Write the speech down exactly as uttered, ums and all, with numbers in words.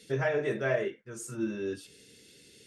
所以他有点在就是